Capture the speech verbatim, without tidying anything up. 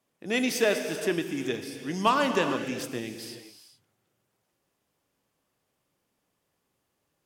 And then he says to Timothy this, remind them of these things.